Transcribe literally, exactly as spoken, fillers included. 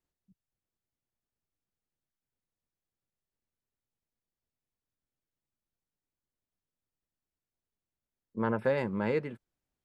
ما انا فاهم، ما هي دي